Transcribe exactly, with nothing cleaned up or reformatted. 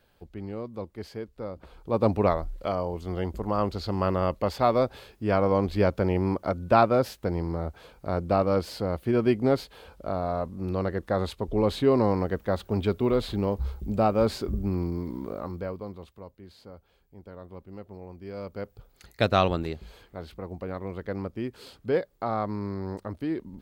Opinió del que ha estat la temporada. Uh, us ens informàvem la setmana passada i ara doncs ja tenim dades, tenim uh, dades uh, fidedignes, uh, no en aquest cas especulació, no en aquest cas conjectures, sinó dades um, amb veu doncs, dels propis uh, integrants de la Pimec. Molt bon dia, Pep. Què tal? Bon dia. Gràcies per acompanyar-nos aquest matí. Bé, um, en fi,